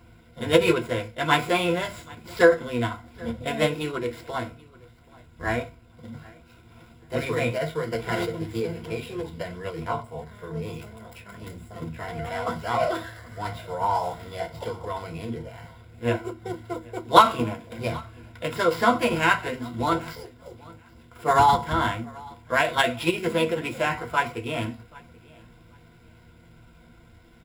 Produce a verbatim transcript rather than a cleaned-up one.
And then he would say, am I saying this? Certainly not. And then he would explain. Right? That's where, that's where the kind of the deification has been really helpful for me. I'm trying to balance out once for all, and yet still growing into that. Yeah. Walking it. Yeah. And so something happens once for all time, right? Like Jesus ain't going to be sacrificed again.